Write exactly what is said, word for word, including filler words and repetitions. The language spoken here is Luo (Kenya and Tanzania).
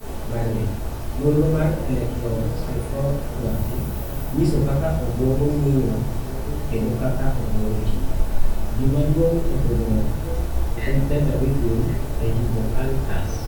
Vale. Volume electroencephalogram nyiso kaka obwongo ng'iyo kendo kaka obwongo tiyo. Gima duong' e pong'o en theta within the hippocampus.